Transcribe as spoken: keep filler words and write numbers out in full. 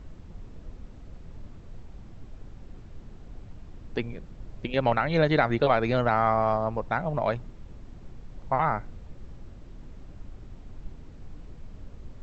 tình tình yêu màu nắng như là chứ làm gì có bài tình yêu là một nắng ông nội. Khó à?